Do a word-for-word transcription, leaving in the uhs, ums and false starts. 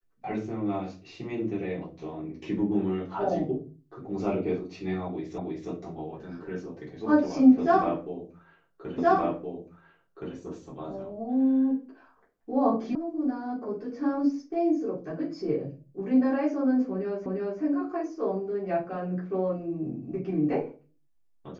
팔레스티나 시민들의 어떤 기부금을 어. 가지고 그 공사를 계속 진행하고 있었고 있었던 거거든. 그래서 되게 아, 속도가 진짜? 느껴지다고 진짜? 그러지다고 그랬었어. 맞아. 어, 와, 기억구나. 그것도 참 스페인스럽다. 그치? 우리나라에서는 전혀, 전혀 생각할 수 없는 약간 그런 느낌인데?